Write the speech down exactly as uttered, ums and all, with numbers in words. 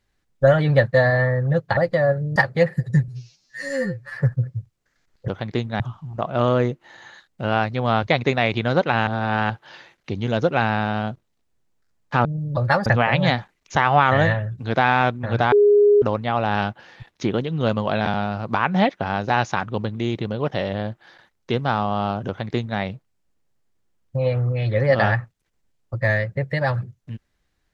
Đó là dung dịch ờ, nước tẩy cho sạch chứ. Được hành tinh này đội ơi. Ờ, nhưng mà cái hành tinh này thì nó rất là kiểu như là rất là hào Bồn tắm sạch nhoáng đúng không? nha, xa hoa luôn đấy. À, người ta người à, ta đồn nhau là chỉ có những người mà gọi là bán hết cả gia sản của mình đi thì mới có thể tiến vào ờ, được hành tinh này. nghe nghe dữ vậy Ờ, ta. Ok, tiếp tiếp ông. ừ.